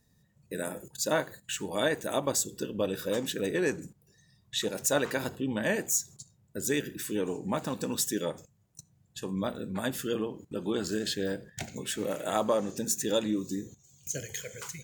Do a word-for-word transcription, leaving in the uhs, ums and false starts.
אלא הוצא, כשהוא ראה את האבא סותר בעלי חיים של הילד, שרצה לקחת פרי מהעץ, אז זה הפריע לו. מה אתה נותן לו סתירה? עכשיו, מה, מה הפריע לו לגוי הזה שהאבא נותן סתירה ליהודי? צדק חברתי.